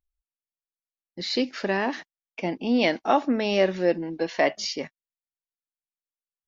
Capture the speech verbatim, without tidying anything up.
De sykefraach kin ien of mear wurden befetsje.